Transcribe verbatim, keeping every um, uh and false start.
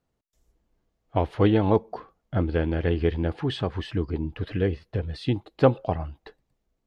Ɣef waya akk, amdan ara igren afus ɣef uslugen n tutlayt tamasint tameqqrant.